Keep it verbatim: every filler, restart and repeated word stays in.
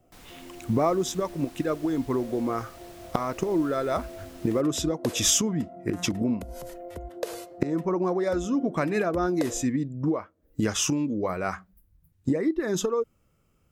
baalusiba ku mukira gw'empologoma ate olulala ne balusiba ku kisubi ekigumu. Empologoma bwe yazuukuka n'eraba ng'esibiddwa yasunguwala. Yayita ensolo